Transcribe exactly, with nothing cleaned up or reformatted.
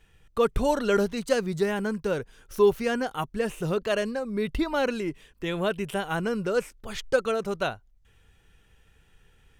कठोर लढतीच्या विजयानंतर सोफियानं आपल्या सहकाऱ्यांना मिठी मारली तेव्हा तिचा आनंद स्पष्ट कळत होता.